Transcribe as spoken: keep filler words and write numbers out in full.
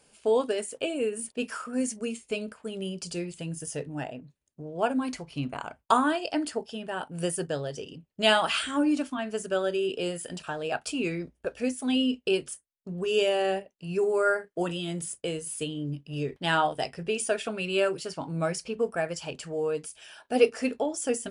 for this is because we think we need to do things a certain way. What am I talking about? I am talking about visibility. Now, how you define visibility is entirely up to you, but personally, it's where your audience is seeing you. Now, that could be social media, which is what most people gravitate towards, but it could also